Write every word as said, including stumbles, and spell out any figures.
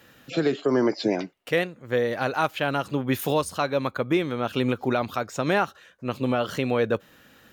שלי שלומי מצוין. כן, ועל אף שאנחנו בפרוס חג המכבים ומאחלים לכולם חג שמח, אנחנו מארחים מועד